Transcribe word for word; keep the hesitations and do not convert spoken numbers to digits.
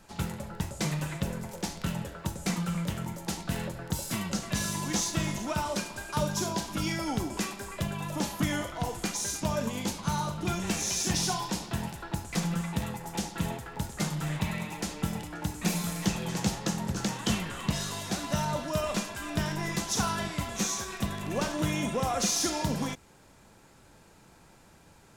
Sure we